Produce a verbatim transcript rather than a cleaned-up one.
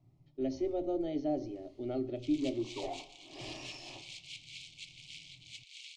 La seva dona és Àsia, una altra filla d'Oceà.